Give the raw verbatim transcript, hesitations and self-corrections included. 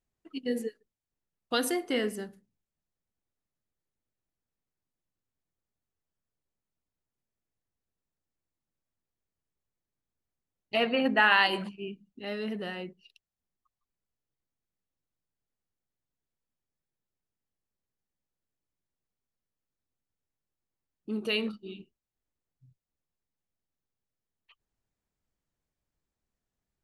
Beleza. Com certeza. É verdade. É verdade. Entendi.